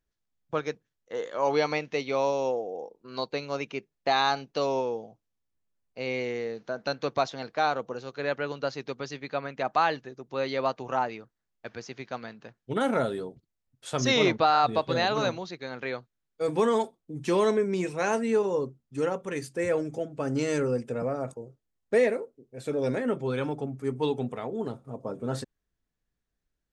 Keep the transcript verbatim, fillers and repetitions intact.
Porque eh, obviamente yo no tengo de que tanto, eh, tan- tanto espacio en el carro. Por eso quería preguntar si tú específicamente aparte, tú puedes llevar tu radio específicamente. Una radio. O sea, mi, Sí, bueno, mi para radio, poner claro. algo de Bueno, música en el río. eh, bueno, yo ahora mi, mi radio, yo la presté a un compañero del trabajo, pero eso es lo de menos, podríamos, comp- yo puedo comprar una, aparte, una